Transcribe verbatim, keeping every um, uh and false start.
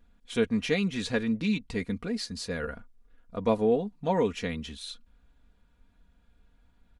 Certain changes had indeed taken place in Sarah, above all, moral changes.